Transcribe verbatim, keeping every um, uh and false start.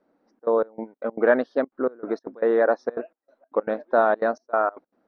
Esto es un, es un gran ejemplo de lo que se puede llegar a hacer con esta alianza